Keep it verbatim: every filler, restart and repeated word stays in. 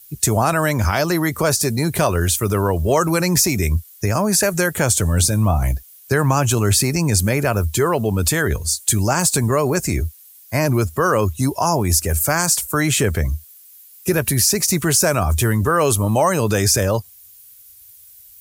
to honoring highly requested new colors for their award-winning seating, they always have their customers in mind. Their modular seating is made out of durable materials to last and grow with you. And with Burrow, you always get fast, free shipping. Get up to sixty percent off during Burrow's Memorial Day sale